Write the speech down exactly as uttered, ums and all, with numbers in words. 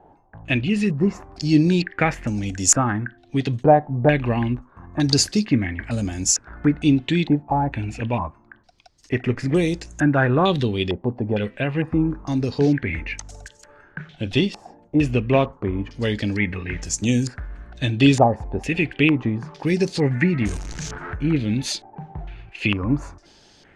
and using this unique custom-made design with a black background and the sticky menu elements with intuitive icons above. It looks great, and I love the way they put together everything on the homepage. This is the blog page where you can read the latest news, and these are specific pages created for video, events, films,